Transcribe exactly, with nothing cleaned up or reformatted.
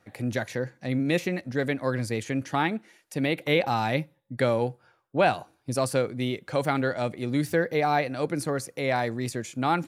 conjecture, a mission-driven organization trying to make A I go well. He's also the co-founder of Eleuther A I, an open source A I research nonprofit